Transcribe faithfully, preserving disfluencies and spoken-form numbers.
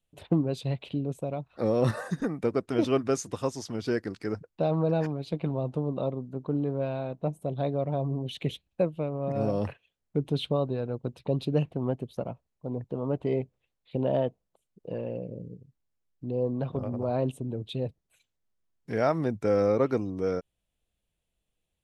مشاكل بصراحة. اه. انت كنت مشغول بس تخصص مشاكل كده. كنت عمال أعمل مشاكل مع طوب الأرض، كل ما تحصل حاجة أروح أعمل مشكلة. فما اه. كنتش فاضي يعني، كنت كانش ده اهتماماتي بصراحة. كان اهتماماتي إيه؟ خناقات. آه... ن- ناخد اه. معايا سندوتشات. يا عم انت راجل